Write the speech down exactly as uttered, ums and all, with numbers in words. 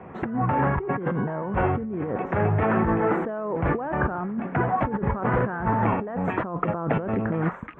You didn't know you needed. So welcome to the podcast Let's Talk About Verticals.